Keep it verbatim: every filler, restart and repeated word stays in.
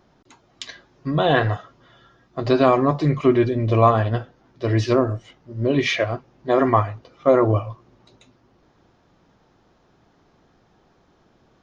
Men that are not included in the line, the reserve, militia, never mind, farewell.